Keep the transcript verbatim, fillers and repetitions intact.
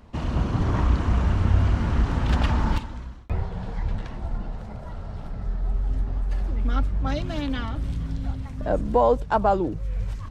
Boat Abalu.